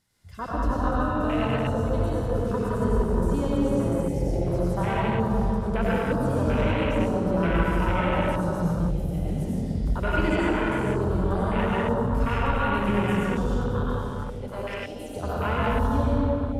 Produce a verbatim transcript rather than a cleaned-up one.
Kapital eine Soziety und damit wird sich aber einiges in den Jahren gefeiert, aber viele Sachen sind in den neuen Album Cover eine Finanzierung, denn da geht sie auf eine